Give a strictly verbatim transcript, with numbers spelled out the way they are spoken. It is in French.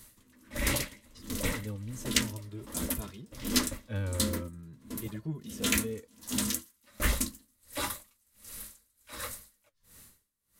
Il est né en mille sept cent vingt-deux à Paris. Euh, et du coup, il s'appelait...